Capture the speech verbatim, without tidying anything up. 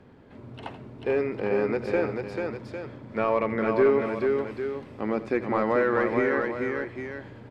In, and that's in, that's in, that's in. Now what I'm gonna do, I'm gonna do, I'm gonna take my wire right here, right here, right here.